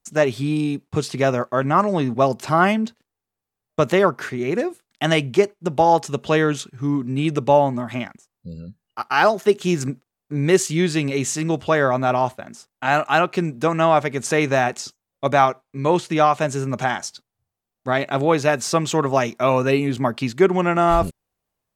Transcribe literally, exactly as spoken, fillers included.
that he puts together are not only well-timed, but they are creative and they get the ball to the players who need the ball in their hands. Mm-hmm. I don't think he's misusing a single player on that offense. I, I don't, can, don't know if I could say that about most of the offenses in the past, right? I've always had some sort of like, oh, they didn't use Marquise Goodwin enough.